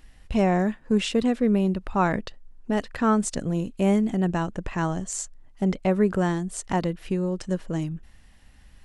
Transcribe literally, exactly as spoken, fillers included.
pair, who should have remained apart, met constantly in and about the palace, and every glance added fuel to the flame.